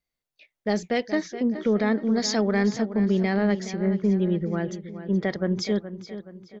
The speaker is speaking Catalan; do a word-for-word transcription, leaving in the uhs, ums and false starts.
Les beques inclouran una assegurança combinada d'accidents individuals, intervenció